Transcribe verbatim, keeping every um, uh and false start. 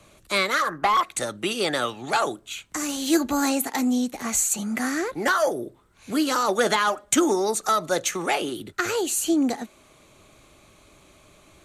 And I'm back to being a roach. Uh, you boys uh, need a singer? No, we are without tools of the trade. I sing